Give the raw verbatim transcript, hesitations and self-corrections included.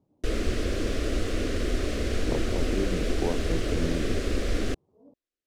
Посмотреть бесплатную комедию.